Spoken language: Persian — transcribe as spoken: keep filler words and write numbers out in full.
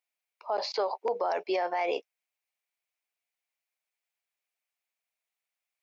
پاسخگو بار بیاورید.